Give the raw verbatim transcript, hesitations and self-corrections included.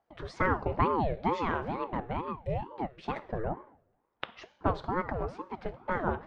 Tout ça en compagnie de Gervais, ma belle, et de Pierre Collomb. Je pense qu'on va commencer peut-être par